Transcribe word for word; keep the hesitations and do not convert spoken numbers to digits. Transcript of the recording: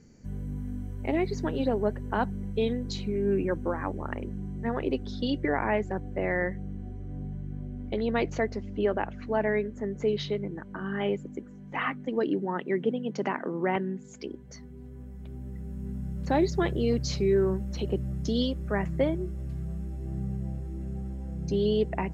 And I just want you to look up into your brow line. And I want you to keep your eyes up there. And you might start to feel that fluttering sensation in the eyes. It's exactly what you want. You're getting into that R E M state. So I just want you to take a deep breath in, deep exhale.